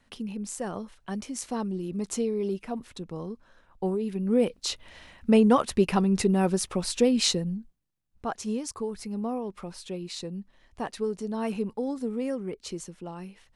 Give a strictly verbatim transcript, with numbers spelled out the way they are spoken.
making himself and his family materially comfortable, or even rich, may not be coming to nervous prostration, but he is courting a moral prostration that will deny him all the real riches of life